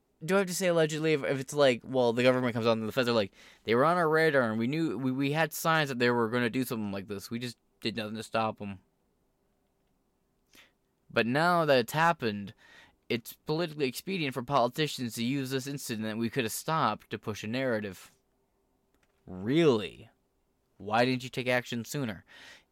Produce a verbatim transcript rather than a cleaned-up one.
do I have to say allegedly if, if it's like, well, the government comes on the defense, they're like, they were on our radar and we knew, we, we had signs that they were going to do something like this. We just did nothing to stop them. But now that it's happened, it's politically expedient for politicians to use this incident that we could have stopped to push a narrative. Really? Why didn't you take action sooner?